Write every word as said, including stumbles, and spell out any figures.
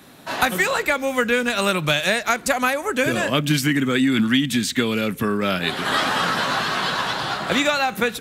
I feel like I'm overdoing it a little bit. Am I overdoing no, it? I'm just thinking about you and Regis going out for a ride. Have you got that picture?